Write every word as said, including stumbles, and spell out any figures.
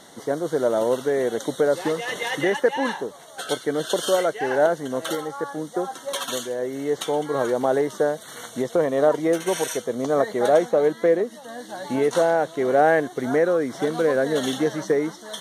iniciándose la labor de recuperación de este punto, porque no es por toda la quebrada, sino que en este punto donde hay escombros, había maleza, y esto genera riesgo porque termina la quebrada Isabel Pérez, y esa quebrada el primero de diciembre del año dos mil dieciséis